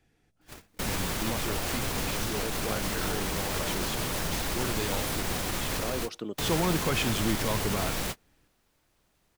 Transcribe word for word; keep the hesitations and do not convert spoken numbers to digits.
So one of the questions we talk about